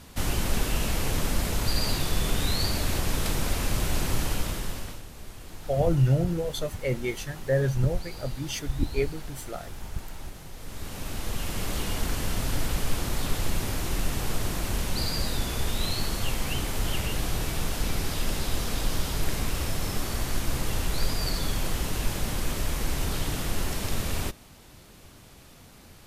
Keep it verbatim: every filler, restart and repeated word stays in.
All known laws of aviation, there is no way a bee should be able to fly.